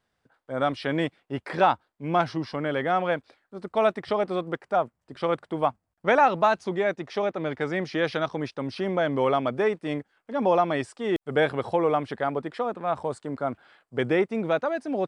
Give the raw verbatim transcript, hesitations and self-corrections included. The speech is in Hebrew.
בן אדם שני יקרא משהו שונה לגמרי. זאת כל התקשורת הזאת בכתב, תקשורת כתובה. ואלה ארבעת סוגי התקשורת המרכזיים שיש שאנחנו משתמשים בהם בעולם הדייטינג וגם בעולם העסקי ובערך בכל עולם שקיים בתקשורת, אבל אנחנו עוסקים כאן בדייטינג, ואתה בעצם רוצה